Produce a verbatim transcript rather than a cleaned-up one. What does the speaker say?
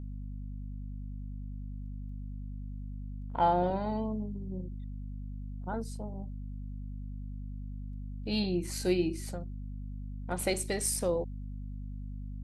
Ah, arrasou. Isso, isso. Umas seis pessoas.